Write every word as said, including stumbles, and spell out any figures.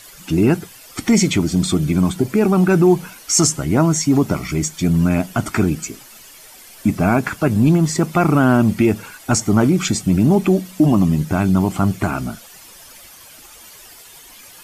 лет в тысяча восемьсот девяносто первом году состоялось его торжественное открытие. Итак, поднимемся по рампе, остановившись на минуту у монументального фонтана.